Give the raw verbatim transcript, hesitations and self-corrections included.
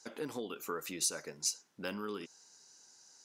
and hold it for a few seconds, then release.